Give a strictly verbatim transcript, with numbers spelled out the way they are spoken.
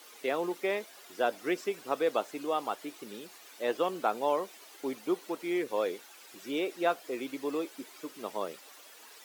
তেওঁলোকে যাদৃচ্ছিকভাৱে বাছি লোৱা মাটিখিনি এজন ডাঙৰ উদ্যোগপতিৰ হয়, যিয়ে ইয়াক এৰি দিবলৈ ইচ্ছুক নহয়।